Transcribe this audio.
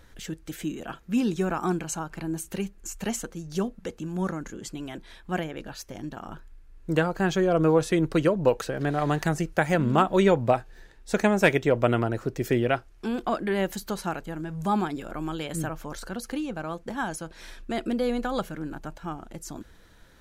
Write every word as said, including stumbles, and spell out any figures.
sjuttiofyra vill göra andra saker än att stressa till jobbet i morgonrusningen var evigaste en dag. Det har kanske att göra med vår syn på jobb också. Jag menar, om man kan sitta hemma mm. och jobba så kan man säkert jobba när man är sjuttiofyra. Mm, och det förstås har att göra med vad man gör om man läser mm. och forskar och skriver och allt det här. Så, men, men det är ju inte alla förunnat att ha ett sånt.